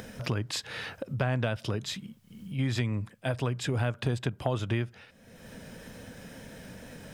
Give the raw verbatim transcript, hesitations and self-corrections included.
Athletes, banned athletes, using athletes who have tested positive.